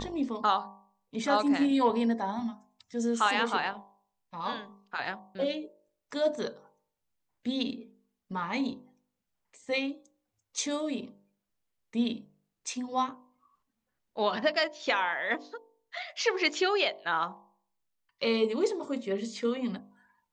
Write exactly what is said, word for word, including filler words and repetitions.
是蜜蜂。好你需要听，OK，听我给你的答案吗？就是好呀，四个选。好呀，好嗯，好呀，嗯，，A 鸽子，B 蚂蚁，C 蚯蚓，D 青蛙。我的个天儿，是不是蚯蚓呢？哎，你为什么会觉得是蚯蚓呢？